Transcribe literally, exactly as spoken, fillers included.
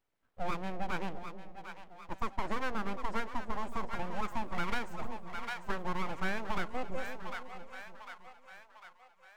La ment d'una ment. Estas personas momentos antes deben sorprenderse en flagrancia, cuando realizaban graffitis.